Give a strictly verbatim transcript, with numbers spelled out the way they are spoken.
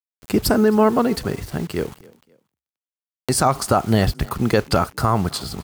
Keep sending more money to me. Thank you. Socks dot net. They couldn't get .com, which is